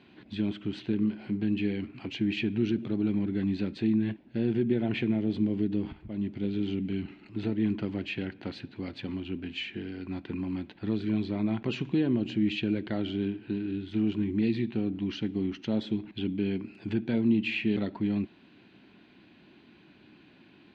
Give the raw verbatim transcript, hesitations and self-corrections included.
W związku z tym będzie oczywiście duży problem organizacyjny. Wybieram się na rozmowy do pani prezes, żeby zorientować się, jak ta sytuacja może być na ten moment rozwiązana. Poszukujemy oczywiście lekarzy z różnych miejsc i to od dłuższego już czasu, żeby wypełnić brakujące